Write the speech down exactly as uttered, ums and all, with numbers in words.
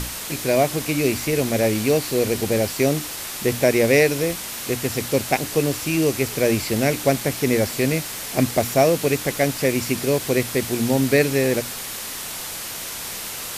el trabajo que ellos hicieron maravilloso de recuperación de esta área verde, de este sector tan conocido que es tradicional. Cuántas generaciones han pasado por esta cancha de bicicross, por este pulmón verde de la,